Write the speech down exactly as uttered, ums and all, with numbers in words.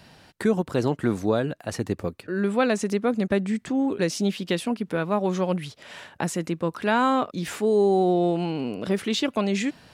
Que représente le voile à cette époque ? Le voile à cette époque n'est pas du tout la signification qu'il peut avoir aujourd'hui. À cette époque-là, il faut réfléchir qu'on est juste